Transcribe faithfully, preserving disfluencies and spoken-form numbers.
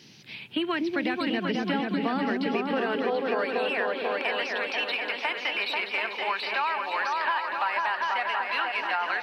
He wants production of the stealth bomber to be put on hold for a year, and the Strategic Defense Initiative, or Star Wars, cut by about seven billion dollars.